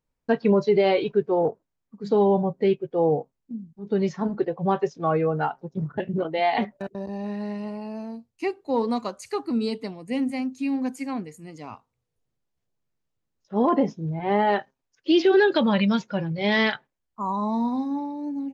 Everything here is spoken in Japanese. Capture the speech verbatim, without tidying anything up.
な気持ちで行くと、服装を持っていくと、うん。本当に寒くて困ってしまうような時もあるので、へえ。結構なんか近く見えても全然気温が違うんですね、じゃあ。そうですね。スキー場なんかもありますからね。ああ、なる